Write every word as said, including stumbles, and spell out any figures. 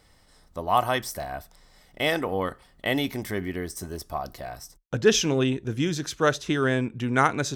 the Lot Hype staff, and or any contributors to this podcast. Additionally, the views expressed herein do not necessarily